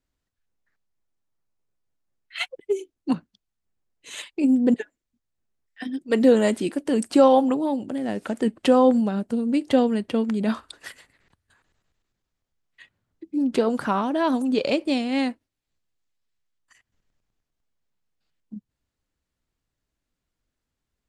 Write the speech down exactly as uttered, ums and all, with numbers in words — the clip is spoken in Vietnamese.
Ừm, bình thường à, bình thường là chỉ có từ chôn đúng không? Bữa nay là có từ trôn mà tôi không biết trôn là trôn gì đâu. Trôn khó đó, không dễ nha.